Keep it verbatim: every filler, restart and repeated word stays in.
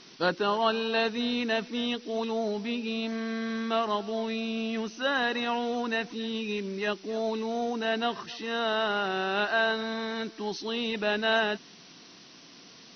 فترى الذين في قلوبهم مرض يسارعون فيهم يقولون نخشى أن تصيبنا